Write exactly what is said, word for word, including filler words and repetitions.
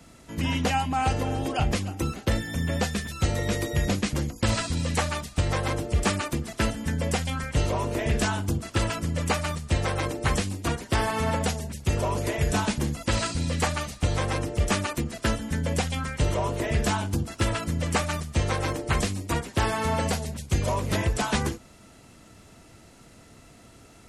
Piña madura. Cógela. Cógela. Cógela. Cógela.